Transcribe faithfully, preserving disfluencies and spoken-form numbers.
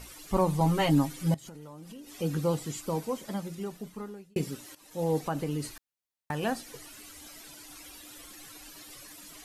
προδομένο Μεσολόγγι, εκδόσεις Τόπος, ένα βιβλίο που προλογίζει ο Παντελής Κάλλας.